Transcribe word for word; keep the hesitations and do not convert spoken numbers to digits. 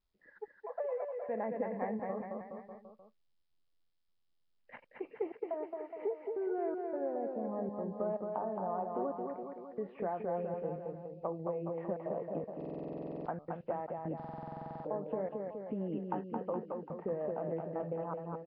Then I can handle. But I don't know, I thought this traveling is a way to understand the culture, be open to understanding how